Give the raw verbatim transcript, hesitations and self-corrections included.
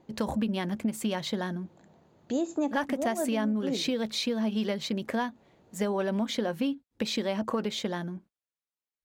בתוך בניין הכנסייה שלנו. רק עתה סיימנו לשיר את שיר ההלל שנקרא, זהו עולמו של אבי, בשירי הקודש שלנו.